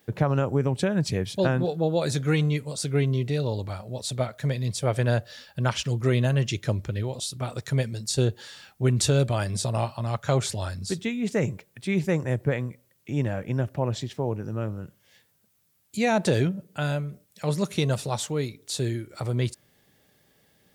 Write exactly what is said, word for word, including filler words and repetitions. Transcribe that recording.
for coming up with alternatives. Well, and, well, what is a green new? What's the Green New Deal all about? What's about committing into having a, a national green energy company? What's about the commitment to wind turbines on our on our coastlines? But do you think? Do you think they're putting you know enough policies forward at the moment? Yeah, I do. Um, I was lucky enough last week to have a meeting